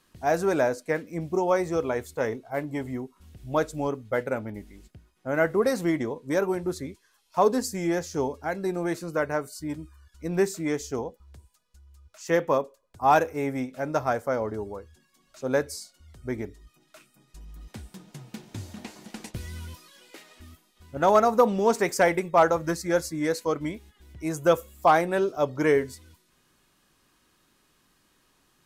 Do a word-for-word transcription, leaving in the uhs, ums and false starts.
as well as can improvise your lifestyle and give you much more better amenities. Now in our today's video, we are going to see how this C E S show and the innovations that have seen in this C E S show shape up our A V and the hi-fi audio world. So let's begin. Now one of the most exciting part of this year's C E S for me is the final upgrades